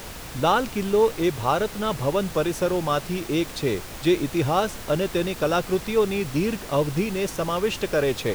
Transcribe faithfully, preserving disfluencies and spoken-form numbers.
લાલ કિલ્લો એ ભારતના ભવન પરિસરોમાંથી એક છે જે ઇતિહાસ અને તેની કલાકૃતિઓની દીર્ઘ અવધિને સમાવિષ્ટ કરે છે.